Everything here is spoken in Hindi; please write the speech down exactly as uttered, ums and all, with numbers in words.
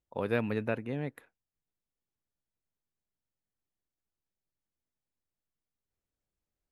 हो जाए मजेदार गेम एक।